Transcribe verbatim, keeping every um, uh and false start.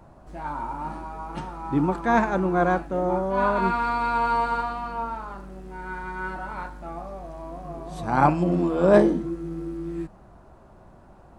Di Mekah anu ngaraton Samung euy